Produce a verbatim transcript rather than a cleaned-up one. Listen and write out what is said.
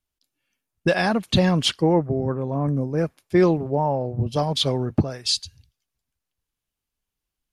The out-of-town scoreboard along the left field wall was also replaced.